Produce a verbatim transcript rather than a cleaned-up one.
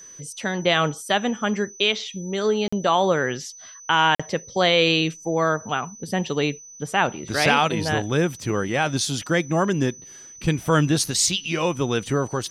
It's turned down seven hundred ish million dollars uh, to play for, well, essentially the Saudis, the right? The Saudis, that- the LIV Tour. Yeah, this is Greg Norman that confirmed this, the C E O of the LIV Tour. Of course,